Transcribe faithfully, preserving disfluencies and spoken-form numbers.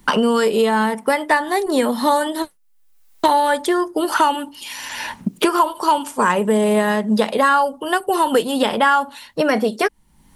mọi người à, quan tâm nó nhiều hơn thôi, chứ cũng không chứ không không phải về à, vậy đâu, nó cũng không bị như vậy đâu. Nhưng mà thì chắc